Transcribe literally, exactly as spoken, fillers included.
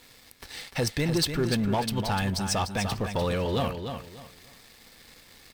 has been disproven multiple times in SoftBank's portfolio alone.